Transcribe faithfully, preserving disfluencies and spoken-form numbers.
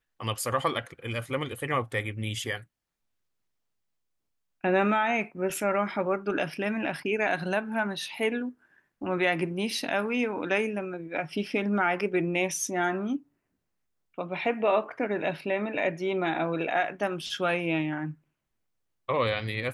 انا بصراحه الأكل... الافلام الاخيره ما بتعجبنيش يعني. انا معاك بصراحة، برضو الافلام الاخيرة اغلبها مش حلو وما بيعجبنيش قوي، وقليل لما بيبقى فيه فيلم عاجب الناس يعني. فبحب اكتر الافلام القديمة او الاقدم شوية يعني. اه يعني